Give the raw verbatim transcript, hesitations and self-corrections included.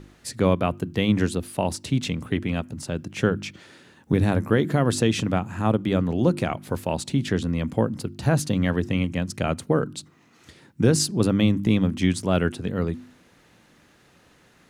ago about the dangers of false teaching creeping up inside the church. We'd had a great conversation about how to be on the lookout for false teachers and the importance of testing everything against God's words. This was a main theme of Jude's letter to the early